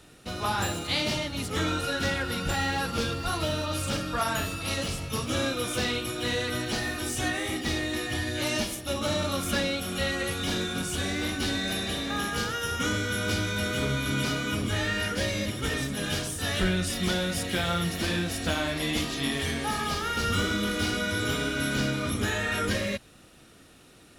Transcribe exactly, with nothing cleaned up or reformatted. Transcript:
And he's cruising every path with a little surprise. It's the little Saint Nick. Saint Nick. It's the little Saint Nick. Saint Nick. Ooh, Merry Christmas. Saint Christmas comes this time each year.